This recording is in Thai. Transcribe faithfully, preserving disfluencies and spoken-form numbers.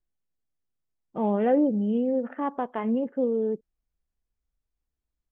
อ๋อแล้วอย่างนี้ค่าประกันนี่คือ